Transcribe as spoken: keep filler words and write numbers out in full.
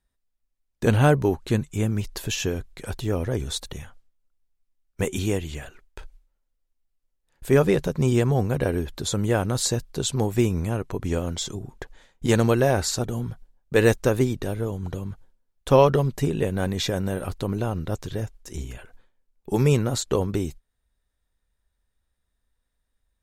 Den här boken är mitt försök att göra just det. Med er hjälp. För jag vet att ni är många där ute som gärna sätter små vingar på Björns ord genom att läsa dem, berätta vidare om dem, ta dem till er när ni känner att de landat rätt i er och minnas de bitar